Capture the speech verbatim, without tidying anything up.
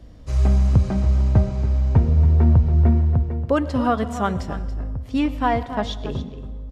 Bunte Horizonte. Vielfalt verstehen.